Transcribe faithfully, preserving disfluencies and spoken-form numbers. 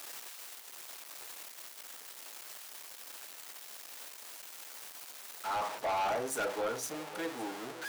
Rapaz, agora você me pegou.